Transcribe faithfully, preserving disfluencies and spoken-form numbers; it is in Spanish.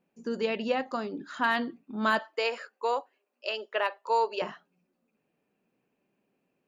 Estudiaría con Jan Matejko en Cracovia.